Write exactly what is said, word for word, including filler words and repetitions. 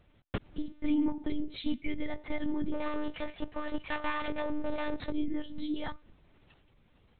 Il primo principio della termodinamica si può ricavare da un bilancio di energia.